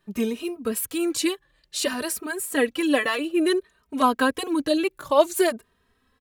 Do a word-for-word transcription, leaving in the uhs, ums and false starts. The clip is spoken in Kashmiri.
دِلہِ ہٕنٛدۍ بسکین چھِ شہرس منٛز سڑکہِ لڑایہِ ہٕنٛدٮ۪ن واقعاتن متعلق خوفزدٕ۔